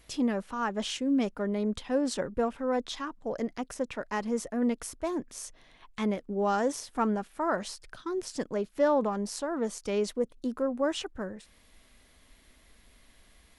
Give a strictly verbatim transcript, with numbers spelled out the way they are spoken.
eighteen oh five, a shoemaker named Tozer built her a chapel in Exeter at his own expense, and it was, from the first, constantly filled on service days with eager worshippers.